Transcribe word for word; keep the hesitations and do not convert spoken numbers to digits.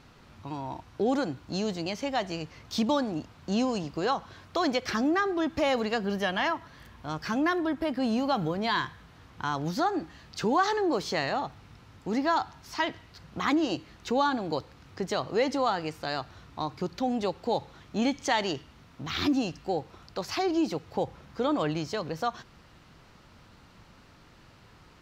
어, 옳은 이유 중에 세 가지 기본 이유이고요. 또 이제 강남불패 우리가 그러잖아요. 어, 강남불패 그 이유가 뭐냐? 아, 우선 좋아하는 곳이에요. 우리가 살 많이 좋아하는 곳, 그죠? 왜 좋아하겠어요? 어, 교통 좋고 일자리 많이 있고 또 살기 좋고 그런 원리죠. 그래서